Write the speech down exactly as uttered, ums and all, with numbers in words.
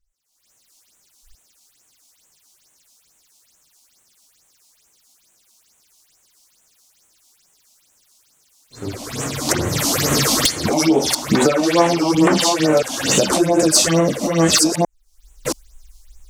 Bonjour, nous allons voir aujourd'hui la présentation